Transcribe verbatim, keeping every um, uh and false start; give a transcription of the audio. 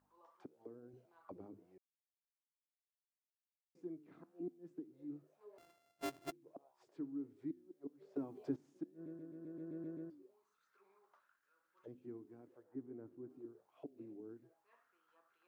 to learn about you. It's in kindness that you give us to reveal yourself to sinners. Thank you, O God, for giving us with your holy word.